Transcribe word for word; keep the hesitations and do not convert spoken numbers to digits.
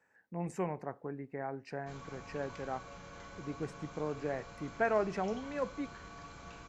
non sono tra quelli che è al centro, eccetera, di questi progetti, però diciamo un mio piccolo